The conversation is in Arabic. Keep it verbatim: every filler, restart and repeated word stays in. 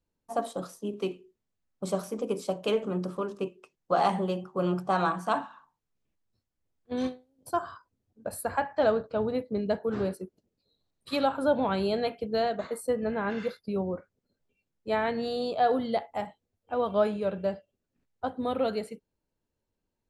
حسب شخصيتك، وشخصيتك اتشكلت من طفولتك وأهلك والمجتمع، صح؟ مم، صح. بس حتى لو اتكونت من ده كله يا ستي، في لحظة معينة كده بحس ان انا عندي اختيار. يعني اقول لأ، او اغير ده، اتمرد يا ستي.